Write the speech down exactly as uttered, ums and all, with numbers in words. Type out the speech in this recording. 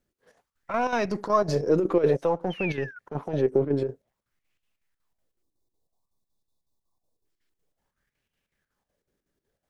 Ah, é do C O D, é do C O D, então eu confundi. Confundi, confundi.